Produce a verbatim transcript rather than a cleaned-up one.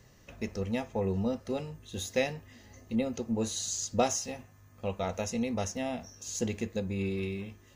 fiturnya volume, tune, sustain. Ini untuk bus bass ya. Kalau ke atas ini bassnya sedikit lebih